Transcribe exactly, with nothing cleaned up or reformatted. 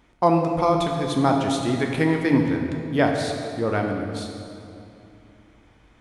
On the part of His Majesty the King of England, yes, Your Eminence.